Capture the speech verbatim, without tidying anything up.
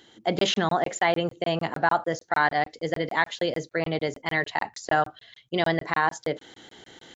additional exciting thing about this product is that it actually is branded as Enertech. So, you know, in the past, if